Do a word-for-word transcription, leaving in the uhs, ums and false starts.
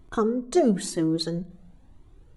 Come do, Susan.